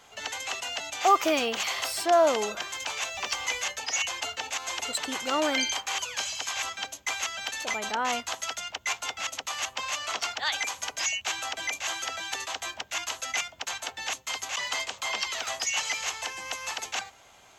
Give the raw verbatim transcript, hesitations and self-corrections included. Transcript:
Okay, so just keep going till I die. Nice.